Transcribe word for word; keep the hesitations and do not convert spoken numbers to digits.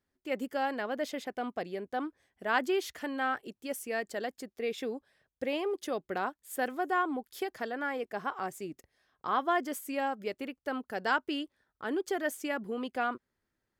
नवत्यधिक नवदशशतं पर्यन्तं राजेश खन्ना इत्यस्य चलच्चित्रेषु प्रेम चोपड़ा सर्वदा मुख्यखलनायकः आसीत्, आवाजस्य व्यतिरिक्तं कदापि अनुचरस्य भूमिकां।